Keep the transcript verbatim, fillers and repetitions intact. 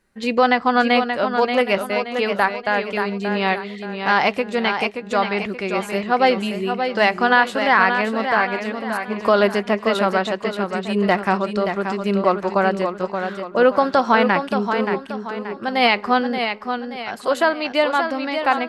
জীবন এখন অনেক বদলে গেছে, কেউ ডাক্তার, কেউ ইঞ্জিনিয়ার, এক একজন এক এক জবে ঢুকে গেছে, সবাই বিজি। তো এখন আসলে আগের মতো, আগে যেরকম স্কুল কলেজে থাকতে সবার সাথে প্রতিদিন দেখা হতো, প্রতিদিন গল্প করা যেত, ওরকম তো হয় না। কিন্তু মানে এখন এখন সোশ্যাল মিডিয়ার মাধ্যমে কানেক্ট